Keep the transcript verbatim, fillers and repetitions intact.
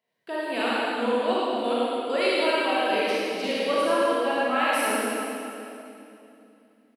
कनियाँ नोबोक मोन ओहि घर पर अछि जे ओझा ओकर मायक सङ्ग